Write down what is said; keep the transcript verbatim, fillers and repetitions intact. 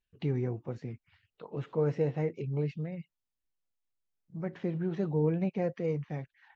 उठी हुई है ऊपर से, तो उसको वैसे शायद इंग्लिश में, बट फिर भी उसे गोल नहीं कहते इनफैक्ट,